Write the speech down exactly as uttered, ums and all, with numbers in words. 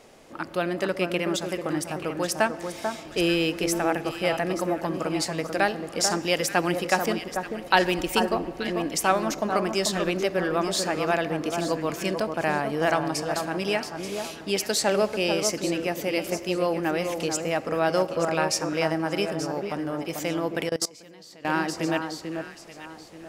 Actualmente lo que queremos hacer con esta propuesta, eh, que estaba recogida también como compromiso electoral, es ampliar esta bonificación al veinticinco por ciento. Estábamos comprometidos al veinte por ciento, pero lo vamos a llevar al veinticinco por ciento para ayudar aún más a las familias. Y esto es algo que se tiene que hacer efectivo una vez que esté aprobado por la Asamblea de Madrid. Luego, cuando empiece el nuevo periodo de sesiones, será el primer...